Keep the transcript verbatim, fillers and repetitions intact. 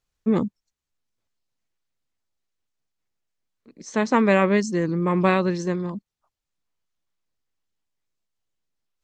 Değil mi? İstersen beraber izleyelim. Ben bayağıdır izlemiyorum.